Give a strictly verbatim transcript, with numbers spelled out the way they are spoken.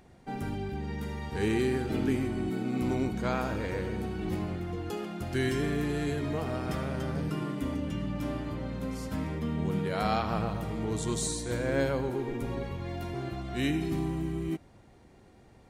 Ele nunca é demais olharmos o céu e